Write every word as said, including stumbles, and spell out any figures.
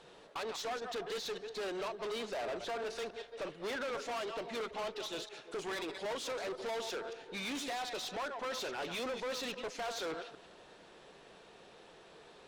I'm starting to, dis to not believe that. I'm starting to think that we're going to find computer consciousness because we're getting closer and closer. You used to ask a smart person, a university professor,